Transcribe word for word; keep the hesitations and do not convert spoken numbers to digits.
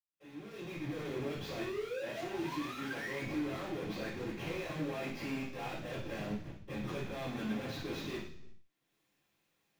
You really need to go to the website. That's really easy to do by going to our website. Go to K L Y T dot F M and click on the New Mexico State